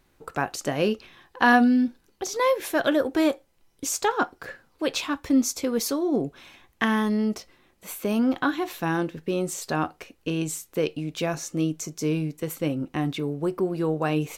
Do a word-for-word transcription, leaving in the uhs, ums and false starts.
talk about today, um, I don't know, felt a little bit stuck, which happens to us all. And the thing I have found with being stuck is that you just need to do the thing and you'll wiggle your way